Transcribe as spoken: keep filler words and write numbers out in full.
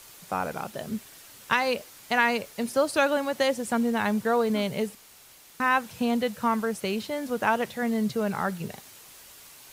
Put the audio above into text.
thought about them. I and I am still struggling with this. It's something that I'm growing in, is have candid conversations without it turning into an argument.